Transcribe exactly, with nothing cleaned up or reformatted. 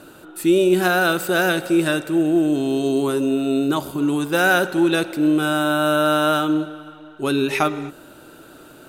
فيها فاكهة والنخل ذات الأكمام والحب